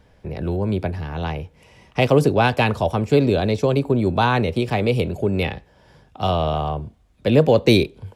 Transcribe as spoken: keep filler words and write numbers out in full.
เนี่ยรู้ว่ามีปัญหาอะไรให้เขารู้สึกว่าการขอความช่วยเหลือในช่วงที่คุณอยู่บ้านเนี่ยที่ใครไม่เห็นคุณเนี่ยเอ่อเป็นเรื่องปกติ